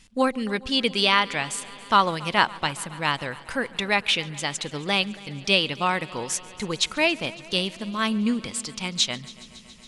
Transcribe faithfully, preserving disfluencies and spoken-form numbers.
Wharton repeated the address, following it up by some rather curt directions as to the length and date of articles, to which Craven gave the minutest attention.